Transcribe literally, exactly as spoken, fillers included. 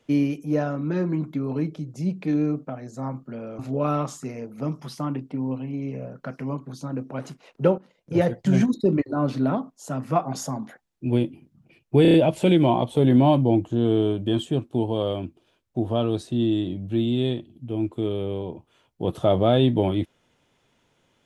Et il y a même une théorie qui dit que, par exemple, voir, c'est vingt pour cent de théorie, quatre-vingts pour cent de pratique. Donc, il y a toujours ce mélange-là, ça va ensemble. Oui, oui, absolument, absolument. Donc, je- bien sûr, pour euh, pouvoir aussi briller donc, euh, au travail, bon, il